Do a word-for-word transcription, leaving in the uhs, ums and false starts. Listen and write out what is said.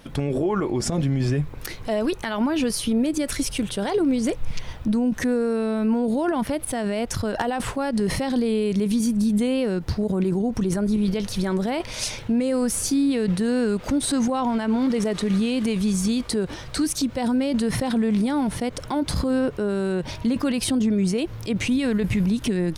Ton rôle au sein du musée ? euh, Oui, alors moi je suis médiatrice culturelle au musée. Donc euh, mon rôle en fait ça va être à la fois de faire les, les visites guidées pour les groupes ou les individuels qui viendraient, mais aussi de concevoir en amont des ateliers, des visites, tout ce qui permet de faire le lien en fait entre euh, les collections du musée et puis euh, le public euh,